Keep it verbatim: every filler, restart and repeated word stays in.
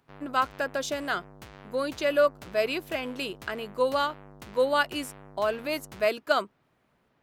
वागता तशें ना गोंयचे लोक वेरी फ्रेंडली आनी Goa Goa is always welcome